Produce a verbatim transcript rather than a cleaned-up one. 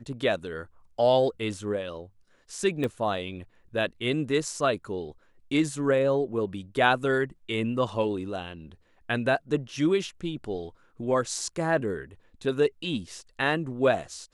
together all Israel, signifying that in this cycle Israel will be gathered in the Holy Land, and that the Jewish people who are scattered to the east and west